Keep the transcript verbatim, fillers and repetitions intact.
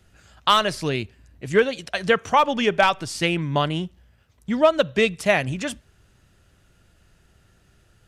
Honestly, if you're the, they're probably about the same money. You run the Big Ten. He just